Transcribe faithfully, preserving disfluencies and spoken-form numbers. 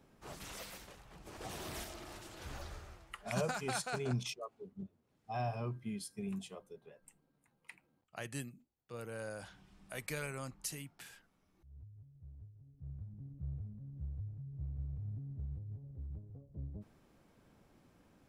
I hope you screenshotted it. I hope you screenshotted it. I didn't, but uh, I got it on tape.